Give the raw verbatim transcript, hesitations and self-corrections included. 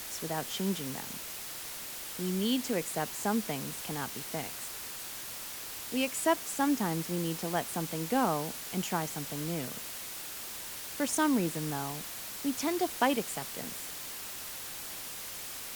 without changing them. We need to accept some things cannot be fixed. We accept sometimes we need to let something go and try something new. For some reason, though, we tend to fight acceptance.